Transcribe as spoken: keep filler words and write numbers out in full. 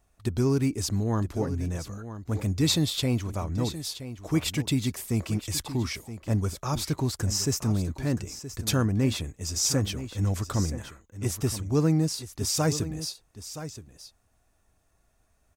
Stability is more important than ever. When conditions change without notice, quick strategic thinking is crucial. And with obstacles consistently impending, determination is essential in overcoming them. It's this willingness, decisiveness,